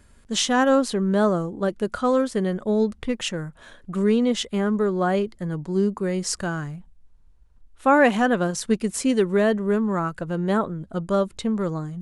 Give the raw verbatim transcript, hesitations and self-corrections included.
The shadows are mellow, like the colors in an old picture, greenish amber light and a blue-gray sky. Far ahead of us, we could see the red rim rock of a mountain above timberline.